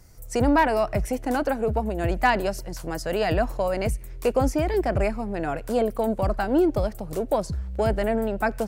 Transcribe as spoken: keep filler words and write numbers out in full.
Sin embargo, existen otros grupos minoritarios, en su mayoría los jóvenes, que consideran que el riesgo es menor y el comportamiento de estos grupos puede tener un impacto